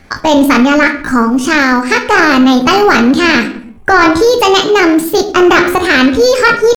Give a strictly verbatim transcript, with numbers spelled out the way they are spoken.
เป็นสัญลักษณ์ของชาวฮักกาในไต้หวันค่ะก่อนที่จะแนะนำสิบอันดับสถานที่ฮอตฮิต